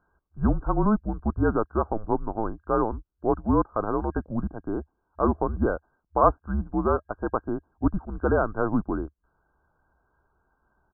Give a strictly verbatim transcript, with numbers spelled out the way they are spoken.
য়ুমথাঙলৈ পোনপটীয়া যাত্ৰা সম্ভৱ নহয় কাৰণ পথবোৰত সাধাৰণতে কুঁৱলী থাকে আৰু সন্ধিয়া পাঁচ ত্ৰিশ বজাৰ আশে পাশে অতি সোনকালে আন্ধাৰ হৈ পৰে।